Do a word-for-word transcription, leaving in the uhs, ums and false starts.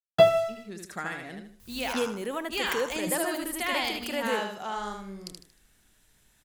He was crying. Yeah. என் நிறுவனத்துக்கு பிரதம விருது கிடைக்கிறது. Um